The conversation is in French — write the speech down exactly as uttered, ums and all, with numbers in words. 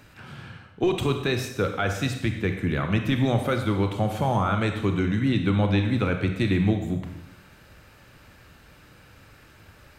Autre test assez spectaculaire. Mettez-vous en face de votre enfant à un mètre de lui et demandez-lui de répéter les mots que vous